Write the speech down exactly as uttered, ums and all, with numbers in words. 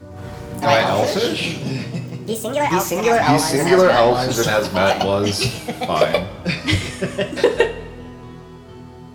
Am I elfish? Be singular elf. Be singular elf. Be singular elf, and as Matt was, fine.